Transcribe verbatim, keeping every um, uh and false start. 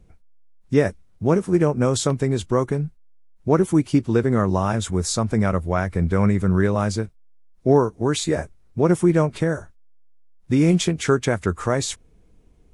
Yet, what if we don't know something is broken? What if we keep living our lives with something out of whack and don't even realize it? Or, worse yet, what if we don't care? The ancient church after Christ's